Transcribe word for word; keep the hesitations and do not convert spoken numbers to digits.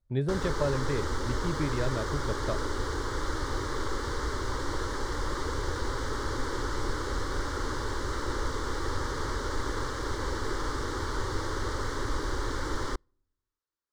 నిజం చెప్పాలంటే వికీపీడియా నాకు కొత్త.